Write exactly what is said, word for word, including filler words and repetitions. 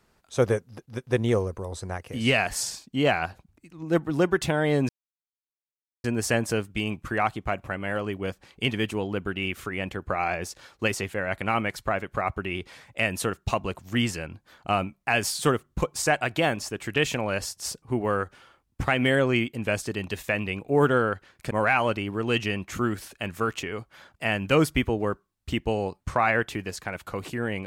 So the, the the neoliberals in that case. Yes. Yeah. Liber- libertarians in the sense of being preoccupied primarily with individual liberty, free enterprise, laissez-faire economics, private property, and sort of public reason, um, as sort of put set against the traditionalists who were primarily invested in defending order, morality, religion, truth, and virtue. And those people were people prior to this kind of cohering